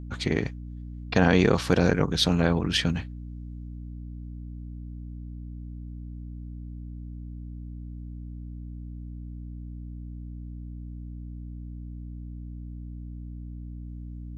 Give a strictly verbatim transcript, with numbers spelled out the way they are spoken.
que, que han habido fuera de lo que son las evoluciones.